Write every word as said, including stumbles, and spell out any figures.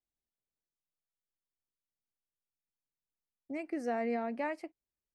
Ne güzel ya. Gerçekten